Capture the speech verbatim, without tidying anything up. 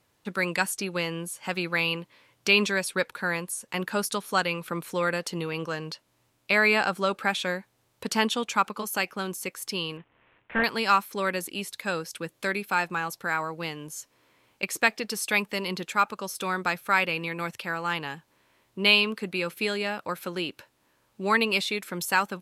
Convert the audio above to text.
to bring gusty winds, heavy rain, dangerous rip currents, and coastal flooding from Florida to New England. Area of low pressure, potential tropical cyclone sixteen, currently off Florida's east coast with thirty-five miles per hour winds. Expected to strengthen into tropical storm by Friday near North Carolina. Name could be Ophelia or Philippe. Warning issued from south of